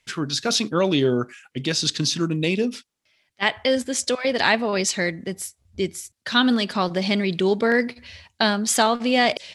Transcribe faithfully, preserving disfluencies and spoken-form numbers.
we were discussing earlier, I guess, is considered a native? That is the story that I've always heard. It's It's commonly called the Henry Dulberg um, salvia.